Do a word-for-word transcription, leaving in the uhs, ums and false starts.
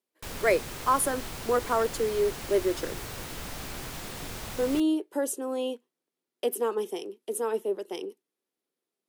Great, awesome, more power to you, live your truth. For me, personally, it's not my thing. It's not my favorite thing.